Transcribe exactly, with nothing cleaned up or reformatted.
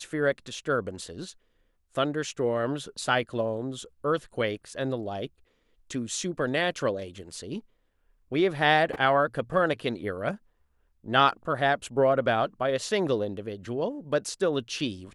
atmospheric disturbances, thunderstorms, cyclones, earthquakes, and the like, to supernatural agency, we have had our Copernican era, not perhaps brought about by a single individual, but still achieved